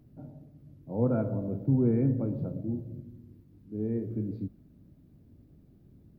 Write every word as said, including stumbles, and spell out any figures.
Ahora, cuando estuve en Paysandú, le felicité.